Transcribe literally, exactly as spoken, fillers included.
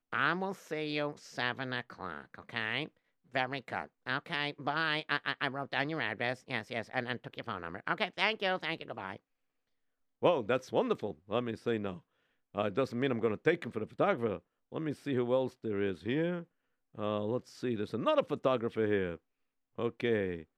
I will see you seven o'clock, okay? Very good. Okay, bye. I, I I wrote down your address. Yes, yes, and, and took your phone number. Okay, thank you. Thank you. Goodbye. Well, that's wonderful. Let me see now. Uh, it doesn't mean I'm going to take him for the photographer. Let me see who else there is here. Uh, let's see. There's another photographer here. Okay.